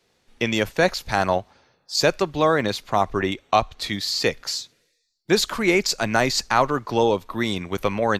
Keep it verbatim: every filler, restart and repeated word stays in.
In the Effects panel, set the blurriness property up to six. This creates a nice outer glow of green with a more